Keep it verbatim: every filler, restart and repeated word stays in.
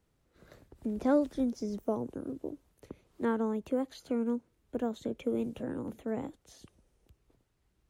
Intelligence is vulnerable, not only to external, but also to internal threats.